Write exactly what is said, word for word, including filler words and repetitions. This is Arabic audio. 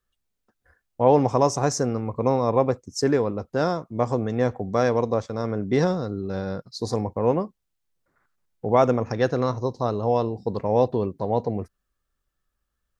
واول ما خلاص احس ان المكرونه قربت تتسلق ولا بتاع، باخد منيها كوبايه برضه عشان اعمل بيها ال- صوص المكرونه. وبعد ما الحاجات اللي انا حاططها اللي هو الخضروات والطماطم